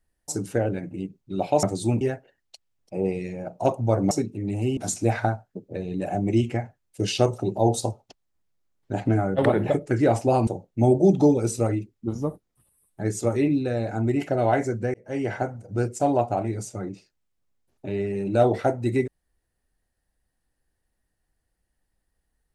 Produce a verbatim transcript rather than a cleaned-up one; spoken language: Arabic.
حصل فعلا ايه اللي حصل في زوم هي آه، اكبر مثل ان هي اسلحه آه، لامريكا في الشرق الاوسط. احنا بقى أول بقى. الحته دي اصلها موجود جوه اسرائيل. بالظبط. اسرائيل آه، امريكا لو عايزه تضايق اي حد بتسلط عليه اسرائيل. آه، لو حد جه